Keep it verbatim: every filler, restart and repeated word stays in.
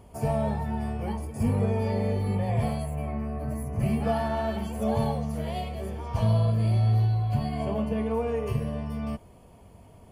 Someone take it away.